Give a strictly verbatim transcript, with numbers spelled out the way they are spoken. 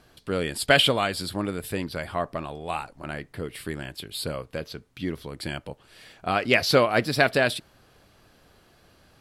It's brilliant. Specialize is one of the things I harp on a lot when I coach freelancers. So that's a beautiful example. Uh, yeah, so I just have to ask you,